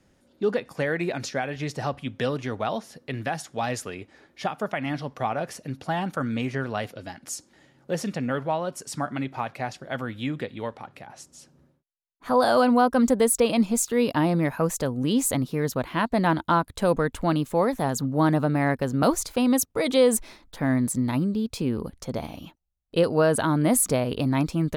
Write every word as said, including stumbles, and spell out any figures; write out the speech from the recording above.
You'll get clarity on strategies to help you build your wealth, invest wisely, shop for financial products, and plan for major life events. Listen to NerdWallet's Smart Money Podcast wherever you get your podcasts. Hello and welcome to This Day in History. I am your host, Elise, and here's what happened on October twenty-fourth as one of America's most famous bridges turns ninety-two today. It was on this day in nineteen